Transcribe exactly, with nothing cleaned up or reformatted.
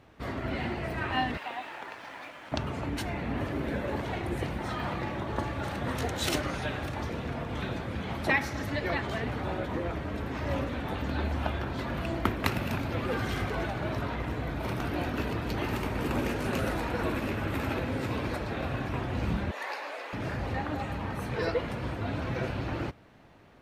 Try to just look that way.